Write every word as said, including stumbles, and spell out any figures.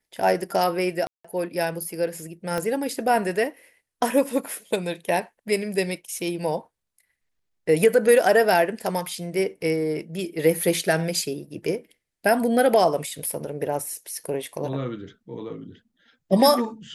Çaydı, kahveydi, alkol yani bu sigarasız gitmez değil ama işte bende de araba kullanırken benim demek ki şeyim o. E, Ya da böyle ara verdim tamam şimdi e, bir refreshlenme şeyi gibi. Ben bunlara bağlamışım sanırım biraz psikolojik olarak. Olabilir, olabilir. Bir de Ama bu